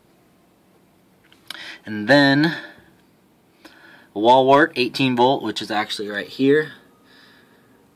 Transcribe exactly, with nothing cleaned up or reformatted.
And then wall wart eighteen volt, which is actually right here.